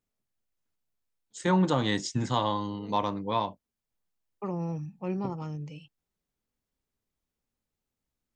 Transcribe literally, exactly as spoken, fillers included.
수영장의 진상 말하는 거야. 그럼 얼마나 많은데.